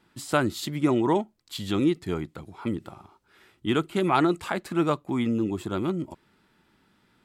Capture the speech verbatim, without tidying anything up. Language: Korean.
일산 십이경으로 지정이 되어 있다고 합니다. 이렇게 많은 타이틀을 갖고 있는 곳이라면